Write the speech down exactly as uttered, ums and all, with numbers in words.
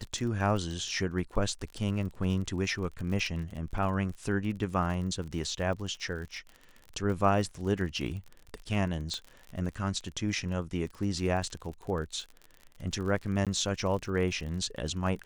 The two houses should request the king and queen to issue a commission empowering thirty divines of the established church to revise the liturgy, the canons, and the constitution of the ecclesiastical courts, and to recommend such alterations as might